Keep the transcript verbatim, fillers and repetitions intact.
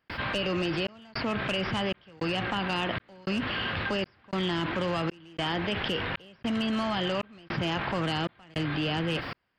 pero me llevo la sorpresa de que voy a pagar hoy, pues con la probabilidad de que ese mismo valor me sea cobrado para el día de hoy.